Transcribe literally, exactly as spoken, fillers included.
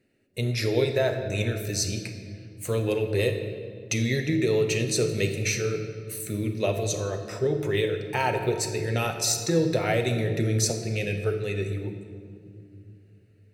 enjoy that leaner physique for a little bit. Do your due diligence of making sure food levels are appropriate or adequate so that you're not still dieting or doing something inadvertently that you